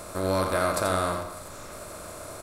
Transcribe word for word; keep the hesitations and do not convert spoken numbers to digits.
I walk downtown.